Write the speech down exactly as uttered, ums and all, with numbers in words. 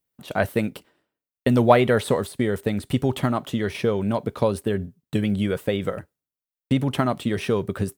I think in the wider sort of sphere of things, people turn up to your show not because they're doing you a favor. People turn up to your show because